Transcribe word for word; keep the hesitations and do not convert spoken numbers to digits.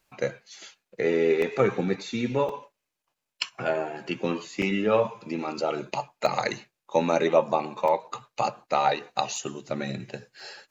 E poi come cibo eh, ti consiglio di mangiare il pad thai. Come arriva a Bangkok, pad thai assolutamente.